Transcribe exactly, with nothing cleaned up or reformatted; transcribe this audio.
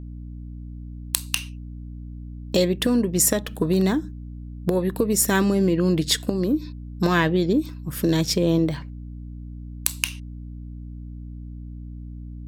ebitundu bisatu ku bina bw'obikubisaamu emirundi kikumi mu abiri ofuna kyenda.